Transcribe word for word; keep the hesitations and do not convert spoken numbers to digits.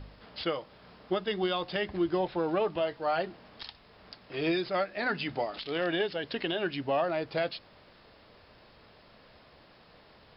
So, one thing we all take when we go for a road bike ride is our energy bar. So there it is. I took an energy bar and I attached